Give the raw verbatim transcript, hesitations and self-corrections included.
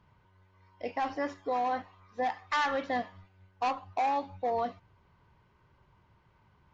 The combined score is the average of all four.